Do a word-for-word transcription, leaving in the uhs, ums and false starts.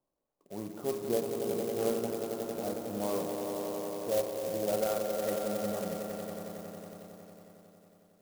We could get to the pyramid by tomorrow, said the other, taking the money.